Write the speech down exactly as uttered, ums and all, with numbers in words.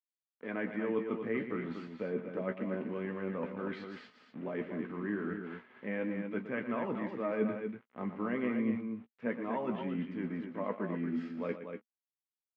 and I deal with the papers that document William Randolph Hearst's life and career. And the technology side, I'm bringing technology to these properties, like like